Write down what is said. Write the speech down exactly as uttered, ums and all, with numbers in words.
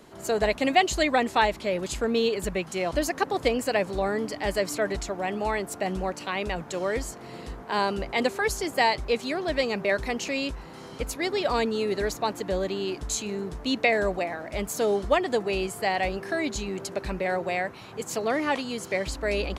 so that I can eventually run five K, which for me is a big deal. There's a couple things that I've learned as I've started to run more and spend more time outdoors. Um, and the first is that if you're living in bear country, it's really on you, the responsibility to be bear aware. And so one of the ways that I encourage you to become bear aware is to learn how to use bear spray and